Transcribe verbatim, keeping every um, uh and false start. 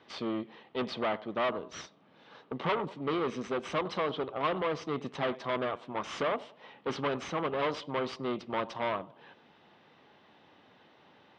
to interact with others. The problem for me is, is that sometimes when I most need to take time out for myself is when someone else most needs my time.